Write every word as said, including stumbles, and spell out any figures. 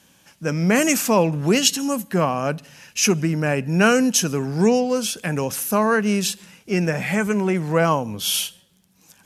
The manifold wisdom of God should be made known to the rulers and authorities in the heavenly realms.